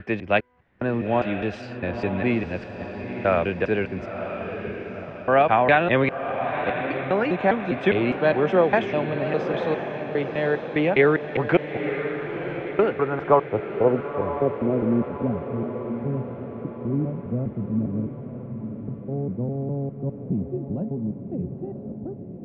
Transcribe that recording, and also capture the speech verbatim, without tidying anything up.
Did you like and want you just uh, in the lead and that's uh considered we're up and we only count the two eighty but we're so national when the hills are so great area area we're good good but then let's go